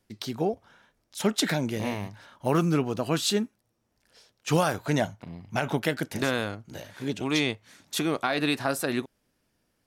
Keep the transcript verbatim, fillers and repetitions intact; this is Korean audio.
지키고 솔직한 게 음. 어른들보다 훨씬 좋아요. 그냥 음. 맑고 깨끗해서. 네. 네, 그게 좋지. 우리 지금 아이들이 다섯 살, 일곱